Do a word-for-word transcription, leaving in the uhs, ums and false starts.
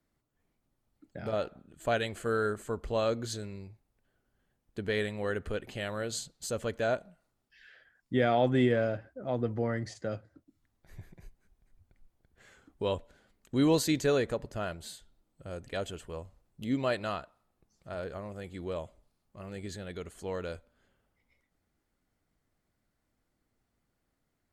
yeah. about fighting for, for plugs and debating where to put cameras, stuff like that. Yeah, all the uh, all the boring stuff. Well, we will see Tilly a couple times. Uh, the Gauchos will. You might not. Uh, I don't think you will. I don't think he's going to go to Florida.